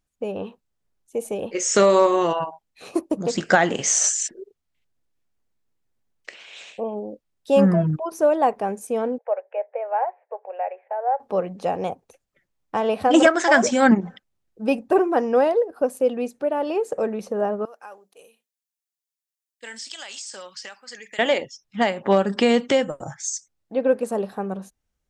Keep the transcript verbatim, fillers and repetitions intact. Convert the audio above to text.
Sí, sí, sí. Eso, musicales. Eh, ¿quién Mm, compuso la canción ¿Por qué te vas? Popularizada por Janet? ¿Cómo le ¿Alejandro llamo esa Sanz, canción? Víctor Manuel, José Luis Perales o Luis Eduardo Aute? Pero no sé quién la hizo. ¿Será José Luis Perales? La de ¿Por qué te vas? Yo creo que es Alejandro Sanz.